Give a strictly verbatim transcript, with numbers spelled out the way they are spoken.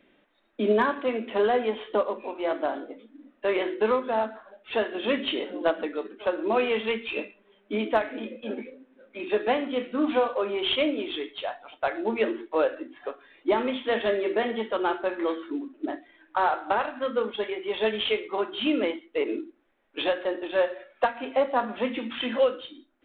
I na tym tle jest to opowiadanie. To jest droga przez życie, dlatego przez moje życie. I, tak, i, i, i że będzie dużo o jesieni życia, już tak mówiąc poetycko. Ja myślę, że nie będzie to na pewno smutne. A bardzo dobrze jest, jeżeli się godzimy z tym, że, ten, że taki etap w życiu przychodzi.